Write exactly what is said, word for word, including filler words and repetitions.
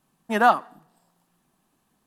it up.